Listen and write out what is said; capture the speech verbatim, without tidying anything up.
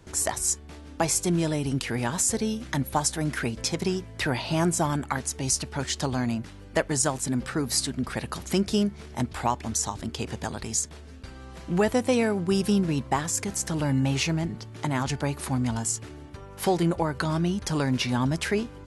success by stimulating curiosity and fostering creativity through a hands-on, arts-based approach to learning that results in improved student critical thinking and problem-solving capabilities. Whether they are weaving reed baskets to learn measurement and algebraic formulas, folding origami to learn geometry